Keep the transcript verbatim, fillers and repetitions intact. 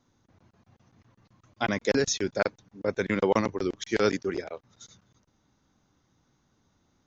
En aquella ciutat va tenir una bona producció editorial.